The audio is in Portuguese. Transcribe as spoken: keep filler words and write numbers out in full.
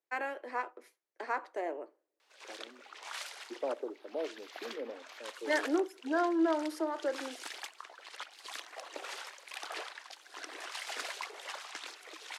O cara ra- rapta ela. Caramba. E são atores famosos no filme ou não? Atores... Não, não, não, não são atores.